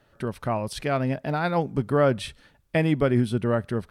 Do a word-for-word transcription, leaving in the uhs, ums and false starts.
of college scouting. And I don't begrudge anybody who's a director of